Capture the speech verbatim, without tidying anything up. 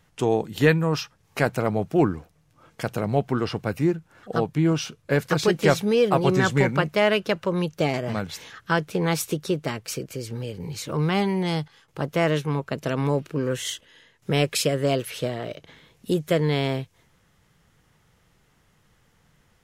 το γένος Κατραμοπούλου. Κατραμόπουλος ο πατήρ, ο Α, οποίος έφτασε από και τη Σμύρνη, από, τη Σμύρνη. από πατέρα και από μητέρα. Μάλιστα. Από την αστική τάξη της Σμύρνης. Ο μεν ο πατέρας μου ο Κατραμόπουλος με έξι αδέλφια ήταν